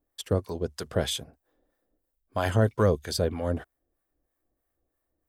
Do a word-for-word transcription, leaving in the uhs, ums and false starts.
struggle with depression. My heart broke as I mourned her.